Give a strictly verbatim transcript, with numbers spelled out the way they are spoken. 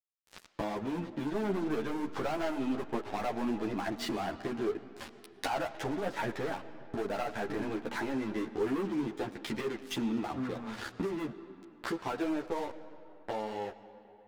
어, 윤석열 정부 여전히 불안한 눈으로 바라보는 분이 많지만, 그래도 나라, 정부가 잘 돼야, 뭐 나라가 잘 되는 거니까 당연히 이제 원론적인 입장에서 기대를 주시는 분이 많고요. 음. 근데 이제 그 과정에서, 어,